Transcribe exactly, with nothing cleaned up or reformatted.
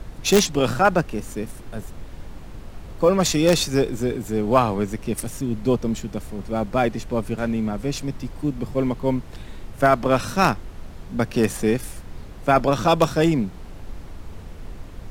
כשיש ברכה בכסף, אז כל מה שיש זה, זה, זה וואו, איזה כיף, הסעודות המשותפות, והבית, יש פה אווירה נעימה, ויש מתיקות בכל מקום, והברכה בכסף, והברכה בחיים.